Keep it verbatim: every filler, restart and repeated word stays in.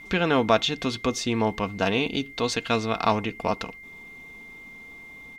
Копиране обаче този път си има оправдание и то се казва Audi Quattro.